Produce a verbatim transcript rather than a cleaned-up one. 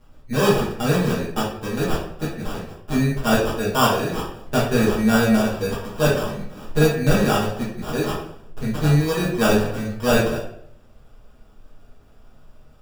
Continually judge and pleasure.